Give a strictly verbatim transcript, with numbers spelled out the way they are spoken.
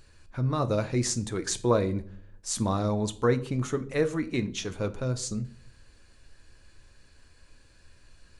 Her mother hastened to explain, smiles breaking from every inch of her person.